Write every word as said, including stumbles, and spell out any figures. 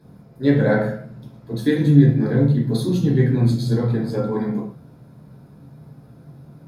Nie brak, potwierdził jednoręki, posłusznie biegnąc wzrokiem za dłonią pod